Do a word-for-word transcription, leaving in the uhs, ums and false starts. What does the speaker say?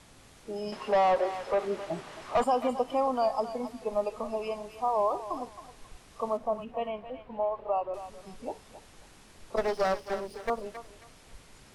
Sí, claro, es súper rico. O sea, siento que uno al principio no le coge bien el sabor, como, como es tan diferente, es como raro al principio, pero ya después es súper rico.